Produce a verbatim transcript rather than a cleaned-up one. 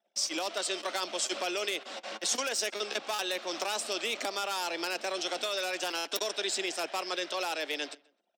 Si lotta a centrocampo sui palloni e sulle seconde palle, contrasto di Camarà, rimane a terra un giocatore della Reggiana, lato corto di sinistra, il Parma dentro l'area, viene